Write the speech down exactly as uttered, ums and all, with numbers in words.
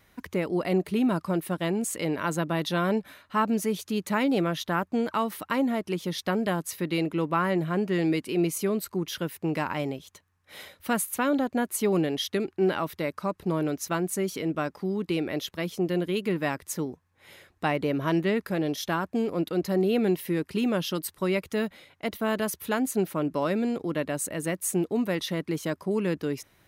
der U N-Klimakonferenz in Aserbaidschan haben sich die Teilnehmerstaaten auf einheitliche Standards für den globalen Handel mit Emissionsgutschriften geeinigt. Fast zweihundert Nationen stimmten auf der COP neunundzwanzig in Baku dem entsprechenden Regelwerk zu. Bei dem Handel können Staaten und Unternehmen für Klimaschutzprojekte, etwa das Pflanzen von Bäumen oder das Ersetzen umweltschädlicher Kohle durch